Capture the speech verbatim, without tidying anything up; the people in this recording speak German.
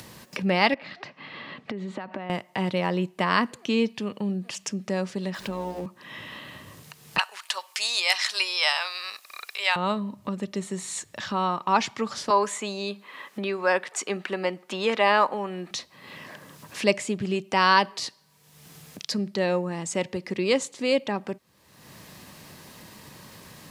gemerkt, dass es eben eine Realität gibt und, und zum Teil vielleicht auch eine Utopie, ein bisschen, ähm, ja, oder dass es kann anspruchsvoll sein, New Work zu implementieren und Flexibilität zum Teil sehr begrüßt wird, aber